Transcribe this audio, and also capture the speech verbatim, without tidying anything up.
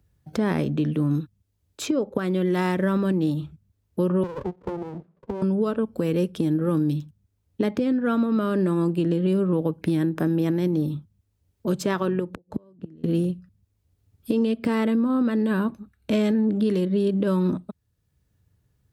tar idye lum ci okwanyo lar romo-ni oruko kun woto kwede i kin romi. Latin romo ma onongo giliri oruko pyen pa mine-ni ocako lupo kor giliri. I nge kare mo manok en giliri dong